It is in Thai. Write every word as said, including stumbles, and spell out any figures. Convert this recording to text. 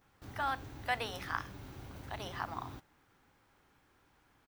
ก็ก็ดีค่ะก็ดีค่ะหมอ